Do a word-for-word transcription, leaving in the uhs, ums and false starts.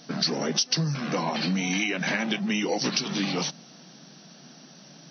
The droids turned on me and handed me over to the